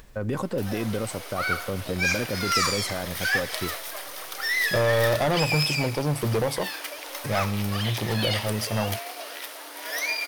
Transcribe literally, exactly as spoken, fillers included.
بياخد قد ايه الدراسه بتاعته الفرونت اند؟ بالك قد ايه بتدرسها يعني؟ خدت وقت فيها؟ آه انا ما كنتش منتظم في الدراسه، يعني ممكن اقول بقى حوالي سنه